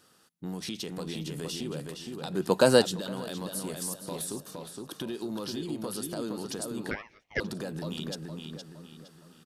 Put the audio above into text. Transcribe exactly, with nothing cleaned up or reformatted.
Musicie podjąć wysiłek, aby pokazać daną emocję w sposób, który umożliwi pozostałym uczestnikom odgadnięcie.